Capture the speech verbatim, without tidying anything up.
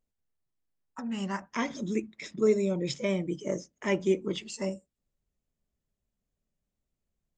I mean, I, I complete, completely understand because I get what you're saying.